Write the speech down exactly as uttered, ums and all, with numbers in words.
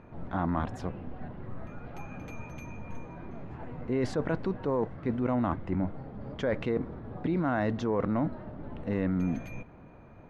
a marzo, e soprattutto che dura un attimo, cioè che prima è giorno, ehm,